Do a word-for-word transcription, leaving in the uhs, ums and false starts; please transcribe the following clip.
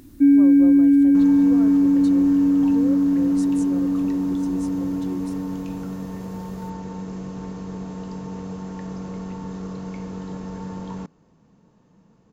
Well, well, my friend, you are limited. Yes, it's not a common disease among Jews.